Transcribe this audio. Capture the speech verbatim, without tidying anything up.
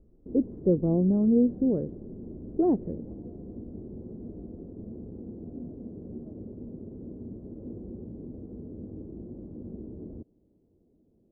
It's the well-known resource, flattery.